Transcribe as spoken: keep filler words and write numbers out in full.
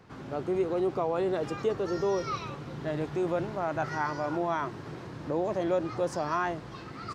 Và quý vị có nhu cầu hãy liên hệ trực tiếp cho chúng tôi để được tư vấn và đặt hàng và mua hàng. Đồ gỗ Thành Luân cơ sở hai,